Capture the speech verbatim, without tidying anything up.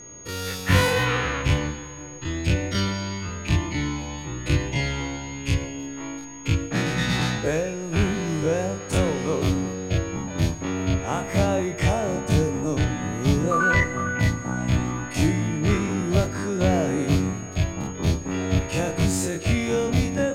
ベルベットの赤いカーテンの裏で君は暗い客席を見て